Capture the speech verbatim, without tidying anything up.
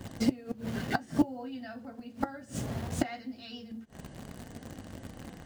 to a school, you know, where we first sat and ate and